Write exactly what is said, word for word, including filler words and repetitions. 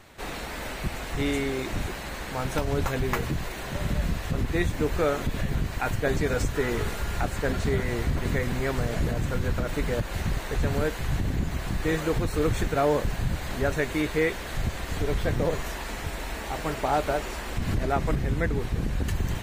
ही माणसामुळे झालेली आहे. पण तेच लोक आजकालचे रस्ते, आजकालचे जे काही नियम आहेत, आजकाल जे ट्रॅफिक आहे, त्याच्यामुळे तेच लोक सुरक्षित राहावं यासाठी हे सुरक्षा कवच आपण पाहतात, याला आपण हेल्मेट बोलतो.